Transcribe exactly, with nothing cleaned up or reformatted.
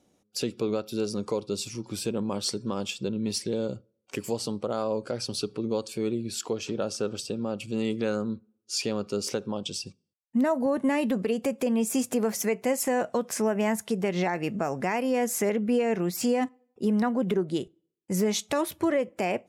всеки път, когато излезе на корта, да се фокусира мач след мач, да не мисля какво съм правил, как съм се подготвил или с кой ще играя следващия мач. Винаги гледам схемата след мача си. Много от най-добрите тенисисти в света са от славянски държави – България, Сърбия, Русия и много други. Защо според теб